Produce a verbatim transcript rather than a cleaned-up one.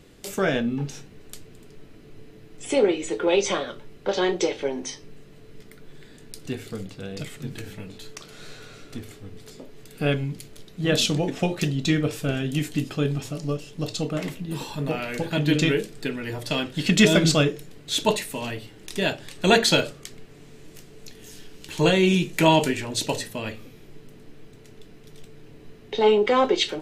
Friend. Siri's a great app, but I'm different. Different, eh? Different. Different. Different. Um, yeah, so what what can you do with uh, you've been playing with it a li little bit, haven't you? Oh, no, what, what I didn't, re didn't really have time. You can do um, things like Spotify. Yeah. Alexa, play Garbage on Spotify. Playing Garbage from